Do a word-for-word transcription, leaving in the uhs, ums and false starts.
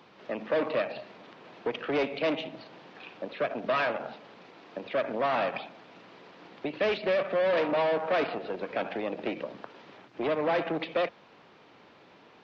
and protest, which create tensions and threaten violence and threaten lives. We face, therefore, a moral crisis as a country and a people. We have a right to expect